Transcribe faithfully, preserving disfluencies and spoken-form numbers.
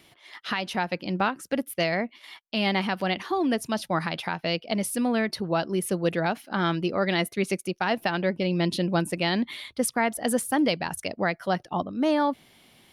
high traffic inbox, but it's there. And I have one at home that's much more high traffic and is similar to what Lisa Woodruff, um, the Organized three sixty-five founder, getting mentioned once again, describes as a Sunday basket, where I collect all the mail